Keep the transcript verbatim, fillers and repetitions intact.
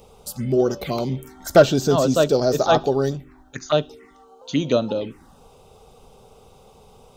more to come, especially since no, he like, still has the like, Aqua Ring. It's like G Gundam.